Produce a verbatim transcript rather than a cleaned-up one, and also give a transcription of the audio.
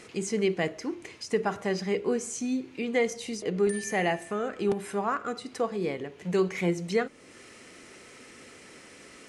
Et ce n'est pas tout, je te partagerai aussi une astuce bonus à la fin et on fera un tutoriel. Donc reste bien.